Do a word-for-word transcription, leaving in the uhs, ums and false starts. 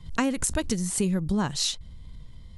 I had expected to see her blush.